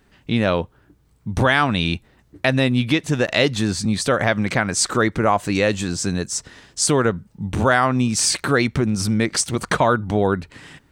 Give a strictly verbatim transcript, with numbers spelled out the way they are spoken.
you know, brownie, and then you get to the edges and you start having to kind of scrape it off the edges, and it's sort of brownie scrapings mixed with cardboard.